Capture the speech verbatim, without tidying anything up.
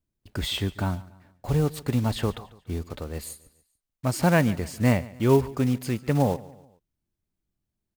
いく習慣、これを作りましょうということです。まあ、さらにですね、洋服についても